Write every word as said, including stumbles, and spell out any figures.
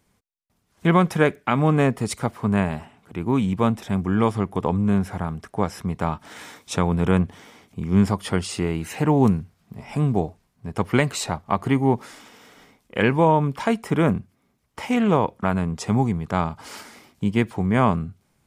일 번 트랙 아모네 데스카포네, 그리고 이 번 트랙 물러설 곳 없는 사람 듣고 왔습니다. 자, 오늘은 윤석철 씨의 이 새로운 행보, 네, 더 블랭크샵. 아, 그리고 앨범 타이틀은 테일러라는 제목입니다. 이게 보면